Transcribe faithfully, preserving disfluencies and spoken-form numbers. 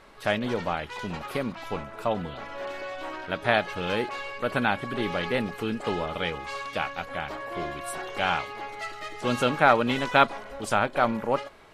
ใช้นโยบายคุมเข้มคนเข้าเมืองและแพทย์เผยประธานาธิบดีไบเดนฟื้นตัวเร็วจากอาการโควิด สิบเก้า ส่วนเสริมข่าววันนี้นะครับอุตสาหกรรมรถ